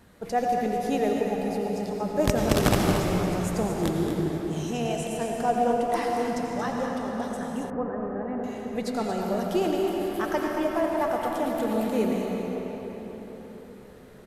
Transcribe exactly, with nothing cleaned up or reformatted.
Tayari kipindi kile alikuwa kizungumza toka pesa na story. Eh, sasa kabla tutaanza waje tuanza yuko na nini vitu kama hivyo, lakini akaja pia pale akatokea mtu mwingine